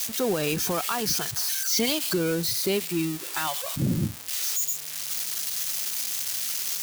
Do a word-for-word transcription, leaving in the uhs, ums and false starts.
the way for Iceland's Cynic Guru's debut album.